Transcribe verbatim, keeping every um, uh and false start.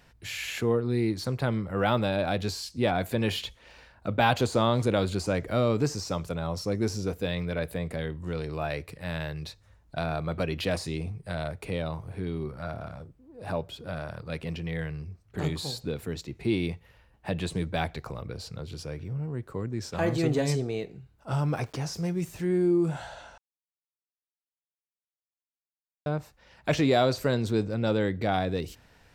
shortly, sometime around that, I just yeah, I finished a batch of songs that I was just like, oh, this is something else. Like this is a thing that I think I really like. And uh, my buddy Jesse uh, Kale, who uh, helped uh, like engineer and produce oh, cool. the first E P, had just moved back to Columbus, and I was just like, you want to record these songs? How did you and Jesse meet? Um, I guess maybe through stuff. Actually, yeah, I was friends with another guy that. He,